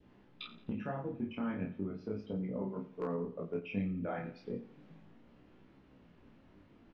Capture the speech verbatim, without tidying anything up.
He traveled to China to assist in the overthrow of the Qing dynasty.